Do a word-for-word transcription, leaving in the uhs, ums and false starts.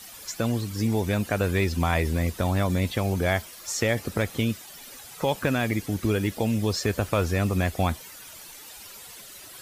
estamos desenvolvendo cada vez mais, né? Então realmente é um lugar certo para quem foca na agricultura ali, como você está fazendo, né, com a